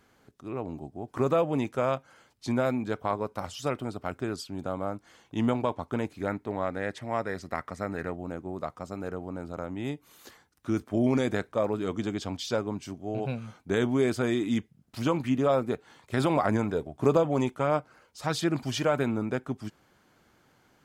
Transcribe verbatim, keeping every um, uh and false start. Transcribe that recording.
끌어온 거고 그러다 보니까 지난 이제 과거 다 수사를 통해서 밝혀졌습니다만 이명박 박근혜 기간 동안에 청와대에서 낙하산 내려보내고 낙하산 내려보낸 사람이 그 보훈의 대가로 여기저기 정치자금 주고 으흠. 내부에서의 이 부정 비리가 계속 만연되고 그러다 보니까 사실은 부실화됐는데 그 부